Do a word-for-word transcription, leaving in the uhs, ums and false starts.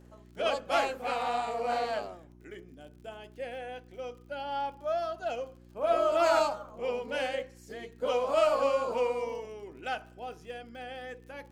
Goodbye, farewell. Lunettes Dunkerque, Clotin, Bordeaux. Hurrah au Mexico. La troisième est à